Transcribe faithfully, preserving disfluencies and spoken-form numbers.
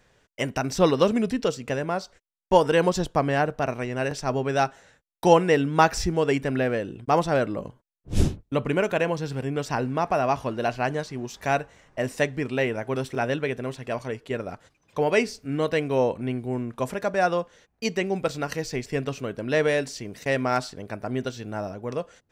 en tan solo dos minutitos y que además podremos spamear para rellenar esa bóveda con el máximo de item level. Vamos a verlo. Lo primero que haremos es venirnos al mapa de abajo, el de las arañas, y buscar el Zekbir Lair, ¿de acuerdo? Es la delve que tenemos aquí abajo a la izquierda. Como veis, no tengo ningún cofre capeado y tengo un personaje seiscientos uno item level, sin gemas, sin encantamientos, sin nada, ¿de acuerdo?